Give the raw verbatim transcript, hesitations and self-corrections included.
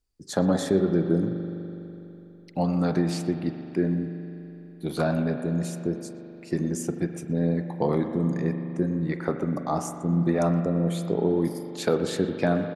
Çamaşır dedin. Onları işte gittin, düzenledin işte kirli sepetine koydun, ettin, yıkadın, astın. Bir yandan işte o çalışırken